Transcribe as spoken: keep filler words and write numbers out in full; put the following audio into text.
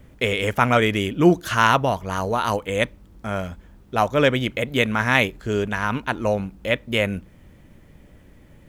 เอเอฟังเราดีๆลูกค้าบอกเราว่าเอาเอสเออเราก็เลยไปหยิบเอสเย็นมาให้คือน้ำอัดลมเอสเย็น